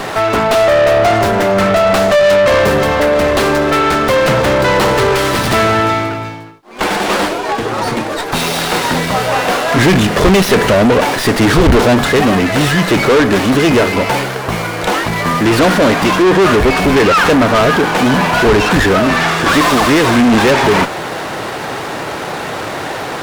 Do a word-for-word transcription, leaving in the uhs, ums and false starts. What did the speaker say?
Jeudi premier septembre, c'était jour de rentrée dans les dix-huit écoles de Livry-Gargan. Les enfants étaient heureux de retrouver leurs camarades ou, pour les plus jeunes, découvrir l'univers de l'école.